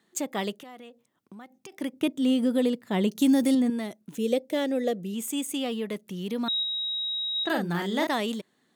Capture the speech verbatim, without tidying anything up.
മികച്ച കളിക്കാരെ മറ്റ് ക്രിക്കറ്റ് ലീഗുകളിൽ കളിക്കുന്നതിൽ നിന്ന് വിലക്കാനുള്ള ബി സി സി ഐയുടെ തീരുമാനം അത്ര നല്ലതായില്ല.